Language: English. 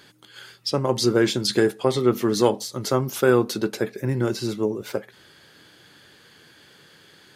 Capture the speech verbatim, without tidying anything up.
Some observations gave positive results and some failed to detect any noticeable effect.